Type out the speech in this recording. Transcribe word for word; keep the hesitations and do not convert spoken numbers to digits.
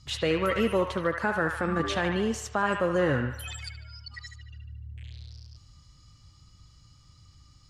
they were able to recover from the Chinese spy balloon.